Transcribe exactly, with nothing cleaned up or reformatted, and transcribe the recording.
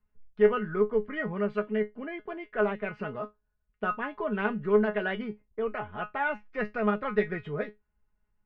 केवल लोकप्रिय हुन सक्ने कुनै पनि कलाकारसँग तपाईँको नाम जोड्नका लागि एउटा हतास चेष्टा मात्र देख्दैछु है।